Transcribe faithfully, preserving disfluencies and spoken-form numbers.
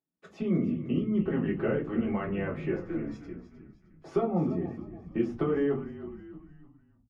В тени и не привлекает внимания общественности. В самом деле, история